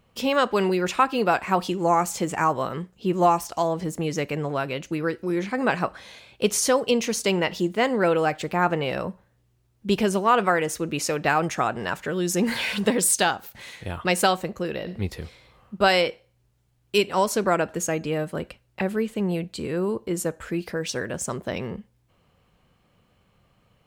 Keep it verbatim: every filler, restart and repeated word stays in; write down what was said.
came up when we were talking about how he lost his album. He lost all of his music in the luggage. We were we were talking about how it's so interesting that he then wrote Electric Avenue, because a lot of artists would be so downtrodden after losing their, their stuff, yeah. myself included. Me too. But it also brought up this idea of like everything you do is a precursor to something